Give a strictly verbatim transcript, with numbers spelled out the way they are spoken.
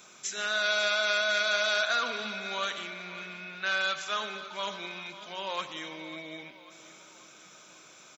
نساءهم وإنا فوقهم قاهرون